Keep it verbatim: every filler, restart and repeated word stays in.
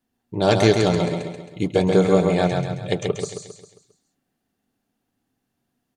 Nag yw'n honni i benderfyniad eglwys.